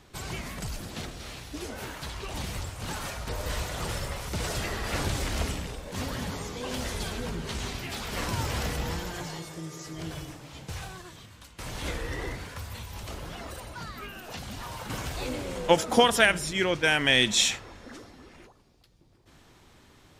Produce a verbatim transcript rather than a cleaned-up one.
Of course I have zero damage.